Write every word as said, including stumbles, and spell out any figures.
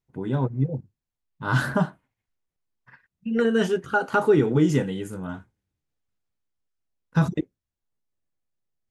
不要用啊？那那是它它会有危险的意思吗？它会。